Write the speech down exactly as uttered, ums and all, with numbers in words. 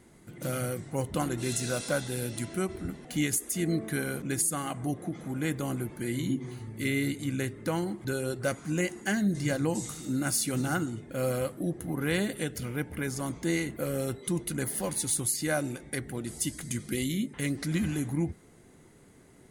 Euh, portant le désirata de, du peuple, qui estime que le sang a beaucoup coulé dans le pays et il est temps de, d'appeler un dialogue national euh, où pourraient être représentées euh, toutes les forces sociales et politiques du pays, inclus les groupes.